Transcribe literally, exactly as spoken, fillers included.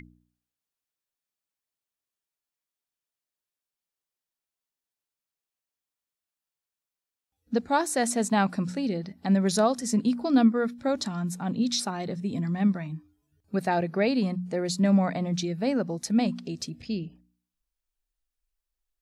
The process has now completed, and the result is an equal number of protons on each side of the inner membrane. Without a gradient, there is no more energy available to make A T P.